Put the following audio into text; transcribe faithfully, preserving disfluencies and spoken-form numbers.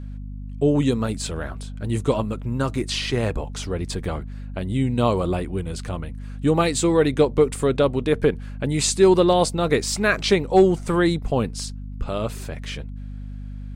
all your mates around, and you've got a McNuggets share box ready to go, and you know a late winner's coming. Your mate's already got booked for a double dipping, and you steal the last nugget, snatching all three points. Perfection.